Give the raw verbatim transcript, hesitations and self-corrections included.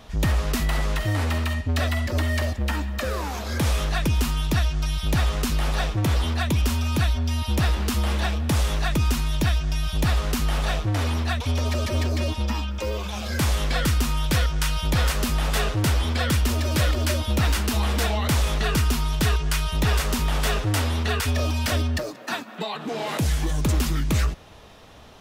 Bad boy.